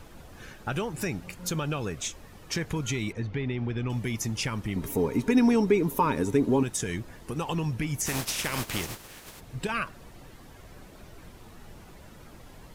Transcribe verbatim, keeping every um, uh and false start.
I don't think, to my knowledge, Triple G has been in with an unbeaten champion before. He's been in with unbeaten fighters, I think one or two, but not an unbeaten champion. That